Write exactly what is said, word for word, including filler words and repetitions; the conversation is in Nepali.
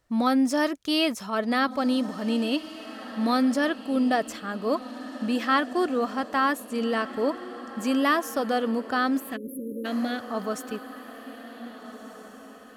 मन्झर के झरना पनि भनिने मन्झर कुण्ड छाँगो बिहारको रोहतास जिल्लाको जिल्ला सदरमुकाम सासाराममा अवस्थित